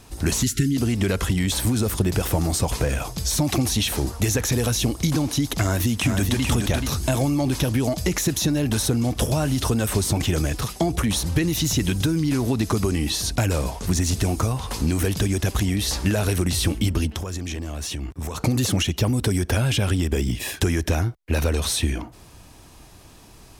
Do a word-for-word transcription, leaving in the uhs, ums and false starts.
Le système hybride de la Prius vous offre des performances hors pair. cent trente-six chevaux, des accélérations identiques à un véhicule un de deux litres quatre, un rendement de carburant exceptionnel de seulement trois litres neuf au cent kilomètres. En plus, bénéficiez de deux mille euros d'éco-bonus. Alors, vous hésitez encore? Nouvelle Toyota Prius, la révolution hybride troisième génération. Voir conditions chez Carmo Toyota à Jarry et Baïf. Toyota, la valeur sûre.